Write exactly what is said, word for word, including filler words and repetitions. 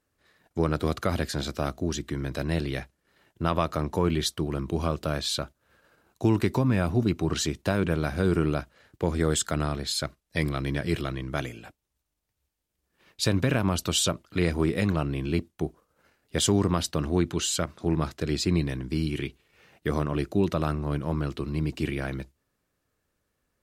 Vuonna tuhatkahdeksansataakuusikymmentäneljä navakan koillistuulen puhaltaessa kulki komea huvipursi täydellä höyryllä Pohjoiskanaalissa Englannin ja Irlannin välillä. Sen perämastossa liehui Englannin lippu ja suurmaston huipussa hulmahteli sininen viiri, johon oli kultalangoin ommeltu nimikirjaimet